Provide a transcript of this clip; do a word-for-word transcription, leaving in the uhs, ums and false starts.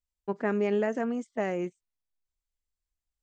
¿Cómo cambian las amistades